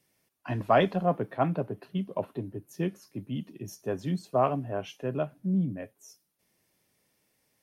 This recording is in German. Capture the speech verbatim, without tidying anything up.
Ein weiterer bekannter Betrieb auf dem Bezirksgebiet ist der Süßwarenhersteller Niemetz.